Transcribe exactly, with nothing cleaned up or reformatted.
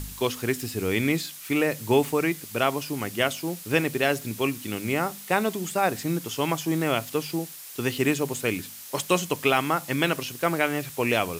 χρήστης ηρωίνης, φίλε, go for it, μπράβο σου, μαγιά σου, δεν επηρεάζει την υπόλοιπη κοινωνία, κάνε ό,τι γουστάρεις. Είναι το σώμα σου, είναι ο εαυτός σου, το διαχειρίζεσαι όπως θέλεις. Ωστόσο, το κλάμα, εμένα προσωπικά με κάνει να νιώθω πολύ άβολα.